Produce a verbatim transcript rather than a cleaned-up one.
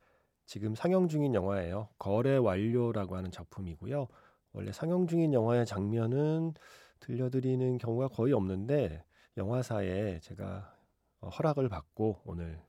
지금 상영 중인 영화예요. 거래 완료라고 하는 작품이고요. 원래 상영 중인 영화의 장면은 들려드리는 경우가 거의 없는데 영화사에 제가 허락을 받고 오늘